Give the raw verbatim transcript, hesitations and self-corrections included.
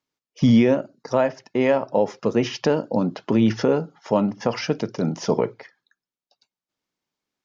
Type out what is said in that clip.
Hier greift er auf Berichte und Briefe von Verschütteten zurück.